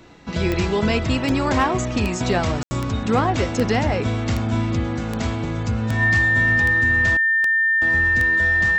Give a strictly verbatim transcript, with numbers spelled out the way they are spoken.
Beauty will make even your house keys jealous. Drive it today.